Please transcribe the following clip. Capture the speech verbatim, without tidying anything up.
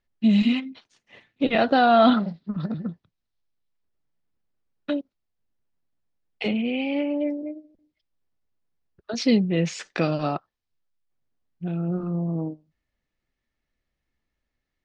えー、やだー。えー、マジですか。うーん。